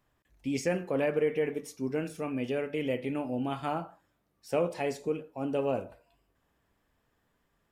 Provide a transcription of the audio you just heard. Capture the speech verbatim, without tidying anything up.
Thiessen collaborated with students from majority Latino Omaha South High School on the work.